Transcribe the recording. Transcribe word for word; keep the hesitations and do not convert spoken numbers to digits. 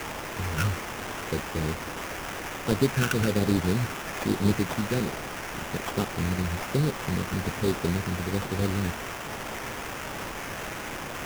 Well, said Jimmy, I did happen to have that evening, the admitted she done it. She kept stopping having hysterics and nothing to pay for nothing for the rest of her life.